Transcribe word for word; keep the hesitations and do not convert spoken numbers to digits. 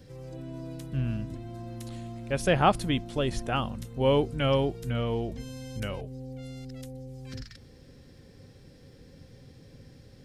Hmm. Guess they have to be placed down. Whoa, no, no, no.